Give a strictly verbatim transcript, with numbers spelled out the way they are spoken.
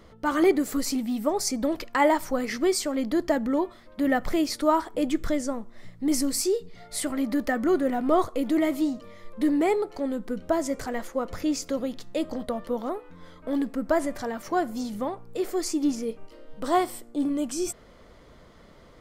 Parler de fossiles vivants, c'est donc à la fois jouer sur les deux tableaux de la préhistoire et du présent, mais aussi sur les deux tableaux de la mort et de la vie. De même qu'on ne peut pas être à la fois préhistorique et contemporain, on ne peut pas être à la fois vivant et fossilisé. Bref, il n'existe